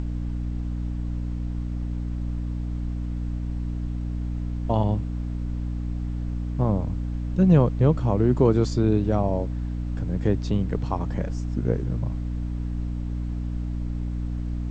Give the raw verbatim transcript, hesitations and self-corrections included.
哦，嗯，那你有你有考虑过就是要可能可以进一个 podcast 之类的吗？